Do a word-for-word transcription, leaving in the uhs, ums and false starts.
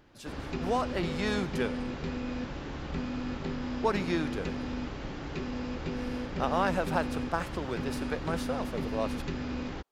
What are you doing? What are you doing? Now, I have had to battle with this a bit myself over the last